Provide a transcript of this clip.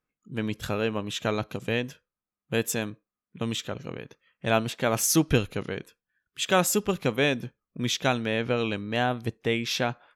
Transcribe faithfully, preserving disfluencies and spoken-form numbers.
ומתחרה במשקל הכבד, בעצם לא משקל כבד, אלא משקל הסופר כבד. משקל הסופר כבד הוא משקל מעבר ל-מאה ותשע